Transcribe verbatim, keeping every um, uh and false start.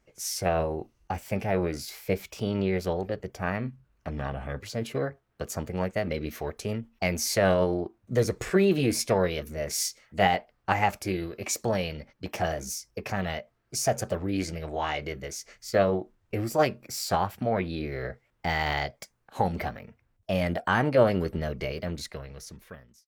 So I think I was fifteen years old at the time. I'm not one hundred percent sure, but something like that, maybe fourteen. And so there's a preview story of this that I have to explain because it kind of sets up the reasoning of why I did this. So it was like sophomore year at homecoming, and I'm going with no date. I'm just going with some friends.